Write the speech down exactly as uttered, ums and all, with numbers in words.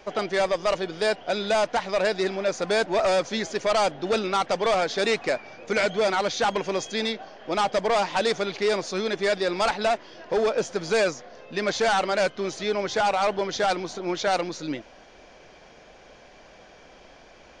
في هذا الظرف بالذات أن لا تحضر هذه المناسبات في سفارات دول نعتبرها شريكة في العدوان على الشعب الفلسطيني ونعتبرها حليفة للكيان الصهيوني في هذه المرحلة، هو استفزاز لمشاعر معناها التونسيين ومشاعر العرب ومشاعر المسلمين.